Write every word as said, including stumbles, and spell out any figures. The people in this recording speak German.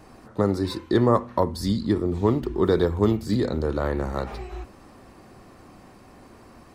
Man sich immer, ob sie ihren Hund oder der Hund sie an der Leine hat.